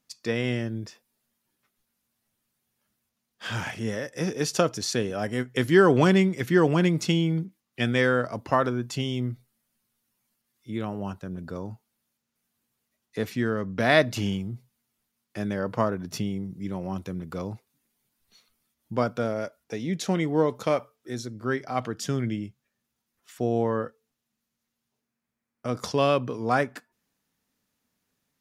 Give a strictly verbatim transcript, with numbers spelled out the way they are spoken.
stand. Yeah, it, it's tough to say. Like if, if you're a winning, if you're a winning team and they're a part of the team, you don't want them to go. If you're a bad team and they're a part of the team, you don't want them to go. But the the U twenty World Cup is a great opportunity for a club like